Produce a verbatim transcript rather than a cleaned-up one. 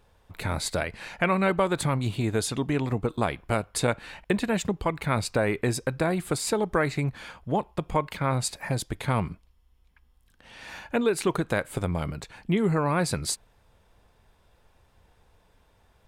Podcast Day. And I know by the time you hear this, it'll be a little bit late, but uh, International Podcast Day is a day for celebrating what the podcast has become. And let's look at that for the moment. New Horizons.